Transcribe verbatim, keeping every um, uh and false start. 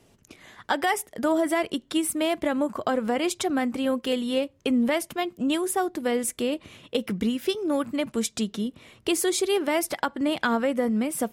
अगस्त दो हज़ार इक्कीस में प्रमुख और वरिष्ठ मंत्रियों के लिए इन्वेस्टमेंट न्यू साउथ वेल्स के एक ब्रीफिंग नोट ने पुष्टि की कि सुश्री वेस्ट अपने आवेदन में